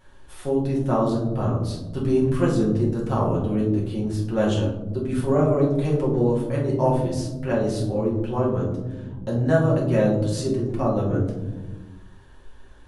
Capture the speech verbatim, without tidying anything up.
forty thousand pounds, to be imprisoned in the Tower during the king's pleasure, to be forever incapable of any office, place, or employment, and never again to sit in Parliament.